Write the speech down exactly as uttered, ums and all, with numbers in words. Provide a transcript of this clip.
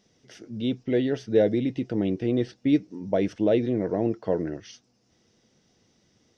Give players the ability to maintain speed by sliding around corners.